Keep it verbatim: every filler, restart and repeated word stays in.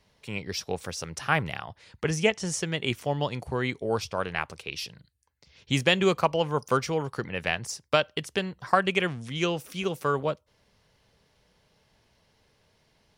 looking at your school for some time now, but has yet to submit a formal inquiry or start an application. He's been to a couple of virtual recruitment events, but it's been hard to get a real feel for what